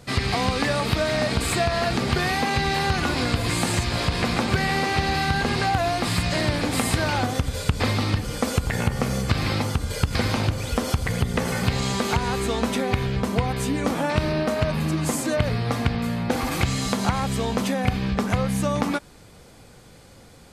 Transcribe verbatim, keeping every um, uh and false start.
All your fakes and bitterness, bitterness inside. I don't care what you have to say. I don't care.